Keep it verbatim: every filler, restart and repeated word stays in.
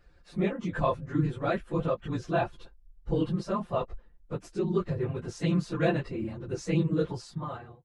Smerdyakov drew his right foot up to his left, pulled himself up, but still looked at him with the same serenity and the same little smile.